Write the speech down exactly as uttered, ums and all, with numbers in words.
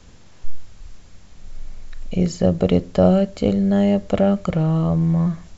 изобретательная программа